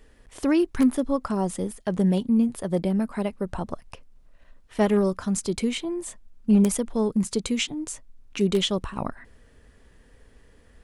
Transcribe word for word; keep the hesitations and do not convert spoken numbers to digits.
Three principal causes of the maintenance of the democratic republic: federal constitutions, municipal institutions, judicial power.